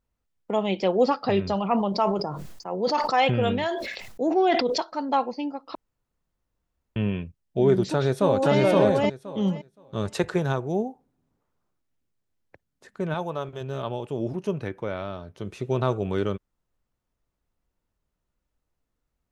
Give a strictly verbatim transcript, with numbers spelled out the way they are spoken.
그러면 이제 오사카 음, 일정을 한번 짜보자. 자, 오사카에 음, 그러면 오후에 도착한다고 생각하, 음. 오후에 음, 도착해서 숙소에, 숙소에, 음, 어, 체크인하고, 체크인을 하고 나면은 아마 좀 오후쯤 될 거야. 좀 피곤하고 뭐 이런.